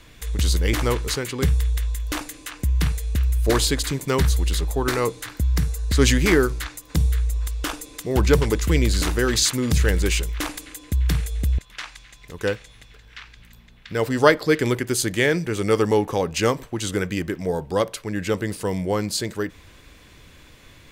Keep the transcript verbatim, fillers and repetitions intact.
which is an eighth note essentially, four sixteenth notes, which is a quarter note. So as you hear, when we're jumping between these, is a very smooth transition. Okay. Now if we right click and look at this again, there's another mode called jump, which is going to be a bit more abrupt when you're jumping from one sync rate